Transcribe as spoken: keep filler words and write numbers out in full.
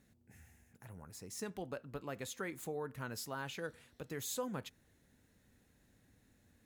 I don't want to say simple, but but like a straightforward kind of slasher. But there's so much